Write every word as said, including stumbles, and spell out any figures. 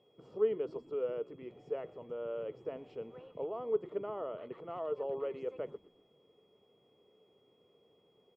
three missiles to, uh, to be exact on the extension, along with the Kanara, and the Kanara is already effective.